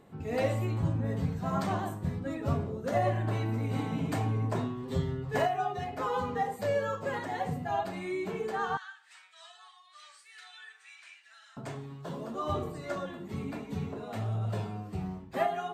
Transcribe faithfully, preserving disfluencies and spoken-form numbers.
que si tú me dejas no iba a poder vivir, pero me he convencido que en esta vida todo se olvida, todo se olvida.